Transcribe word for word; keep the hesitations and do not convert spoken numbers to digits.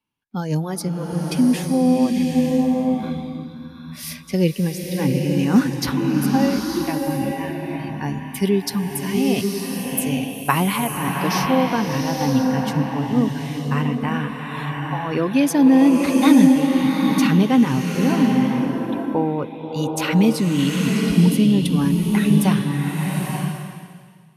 어 영화 제목은 听说 네. 아 제가 이렇게 말씀드리면 안 되겠네요. 청설이라고 합니다. 아 들을 청자에 이제 말하다 또 쇼가 말하다니까 중국어로 말하다. 어 여기에서는 간단하게 자매가 나왔고요. 그리고 이 자매 중에 동생을 좋아하는 남자